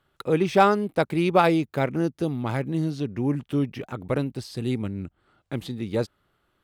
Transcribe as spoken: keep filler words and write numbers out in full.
عالی شان تقریٖبہٕ آیہِ کرنہٕ تہٕ مہرِنہِ ہٕنٛز ڈوُلہِ تُج اکبرن تہٕ سلیمن أمہِ سٕنٛدِ یزتہٕ